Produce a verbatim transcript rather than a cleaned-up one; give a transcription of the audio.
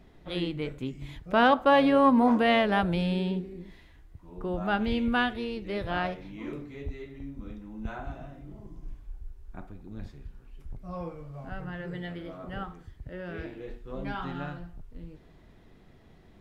rideti, parpaillot mon bel ami, comme mi mari de rai. Io che dell'uomo in un anno. Ah, perché una sera. Oh, ma lo ben avete, no. Eh, no.